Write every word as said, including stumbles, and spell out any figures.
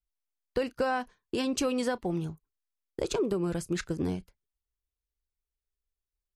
Только я ничего не запомнил. Зачем, думаю, раз Мишка знает?»